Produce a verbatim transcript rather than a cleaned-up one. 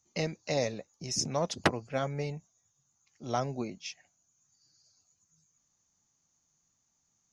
M L is not programming language.